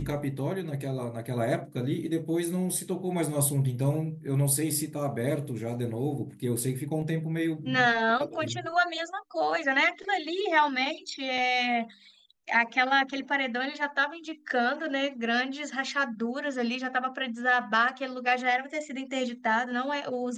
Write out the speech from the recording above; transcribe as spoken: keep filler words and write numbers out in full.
Capitólio naquela, naquela época ali e depois não se tocou mais no assunto. Então, eu não sei se está aberto já de novo, porque eu sei que ficou um tempo meio. Não, continua a mesma coisa, né? Aquilo ali realmente é aquela, aquele paredão ele já estava indicando, né, grandes rachaduras ali, já estava para desabar, aquele lugar já era para ter sido interditado, não é os